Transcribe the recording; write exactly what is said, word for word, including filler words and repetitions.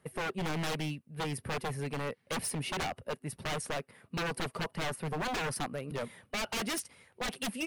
thought, you know, maybe these protesters are going to F some shit up at this place, like Molotov cocktails through the window or something. Yep. But I just, like, if you